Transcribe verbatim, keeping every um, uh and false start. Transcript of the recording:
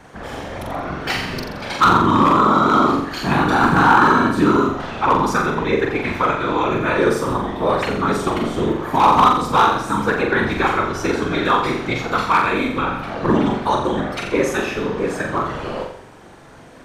Alô, é na rádio. A moçada bonita aqui, quem fala que eu olho, né? Eu sou o Ramon Costa, nós somos o Forró dos Bares. Estamos aqui para indicar para vocês o melhor dentista da Paraíba, Bruno Odon. Esse é show, esse é bom.